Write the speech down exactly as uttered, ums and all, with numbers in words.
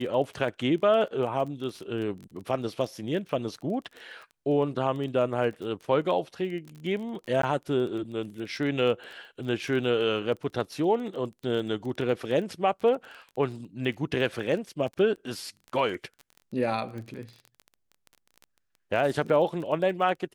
Die Auftraggeber äh, haben das, äh, fanden das faszinierend, fanden es gut und haben ihm dann halt äh, Folgeaufträge gegeben. Er hatte eine, eine schöne, eine schöne äh, Reputation und eine, eine gute Referenzmappe. Und eine gute Referenzmappe ist Gold. Ja, wirklich. Ja, ich habe ja auch ein Online-Marketing